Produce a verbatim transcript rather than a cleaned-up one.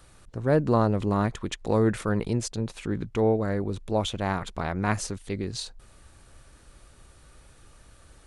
The red line of light which glowed for an instant through the doorway was blotted out by a mass of figures.